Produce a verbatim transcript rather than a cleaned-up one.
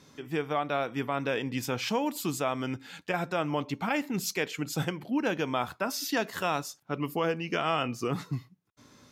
Wir waren da, wir waren da in dieser Show zusammen. Der hat da einen Monty Python Sketch mit seinem Bruder gemacht. Das ist ja krass. Hat mir vorher nie geahnt, so.